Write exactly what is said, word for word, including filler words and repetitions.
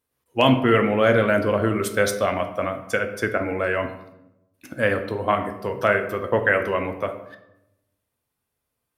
Vampyr mulla on edelleen tuolla hyllyssä testaamattana. Sitä mulle ei ole, ei ole tullut hankittua tai tuota, kokeiltua, mutta